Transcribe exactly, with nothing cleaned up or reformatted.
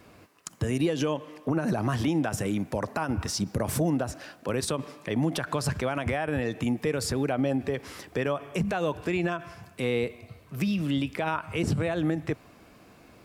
te diría yo, una de las más lindas e importantes y profundas, por eso hay muchas cosas que van a quedar en el tintero seguramente, pero esta doctrina eh, bíblica es realmente